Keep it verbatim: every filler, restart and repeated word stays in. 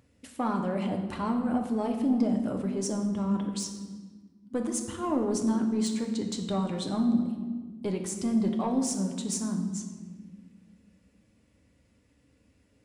Father had power of life and death over his own daughters. But this power was not restricted to daughters only. It extended also to sons.